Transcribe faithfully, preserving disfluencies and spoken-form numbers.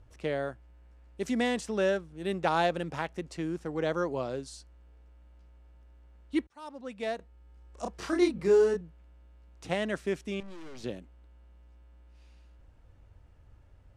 care. If you managed to live, you didn't die of an impacted tooth or whatever it was, you probably get a pretty good ten or fifteen years in.